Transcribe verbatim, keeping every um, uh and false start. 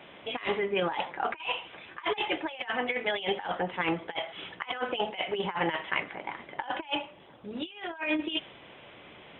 times as you like, okay? I'd like to play it a hundred million thousand times, but I don't think that we have enough time for that, okay? You are in